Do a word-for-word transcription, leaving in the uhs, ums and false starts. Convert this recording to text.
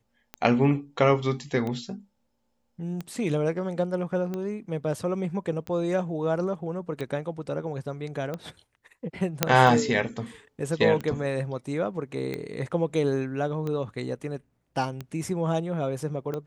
¿Algún Call of Duty te gusta? Mm, Sí, la verdad que me encantan los Call of Duty. Me pasó lo mismo que no podía jugarlos, uno, porque acá en computadora como que están bien caros. Ah, Entonces, cierto, eso como que cierto. me desmotiva porque es como que el Black Ops dos, que ya tiene tantísimos años, a veces me acuerdo